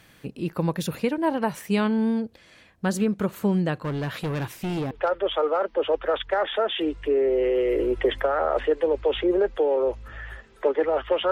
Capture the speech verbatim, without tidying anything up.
Y como que sugiere una relación más bien profunda con la geografía. Intentando salvar pues otras casas y que, y que está haciendo lo posible por porque las cosas